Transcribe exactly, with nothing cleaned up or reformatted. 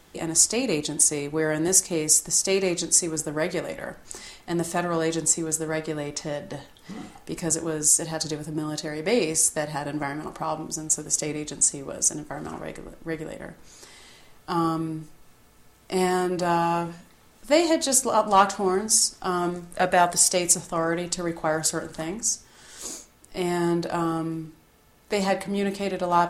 and a state agency, where in this case the state agency was the regulator and the federal agency was the regulated, because it was it had to do with a military base that had environmental problems, and so the state agency was an environmental regula- regulator. Um, and uh, they had just locked horns um, about the state's authority to require certain things, and um, they had communicated a lot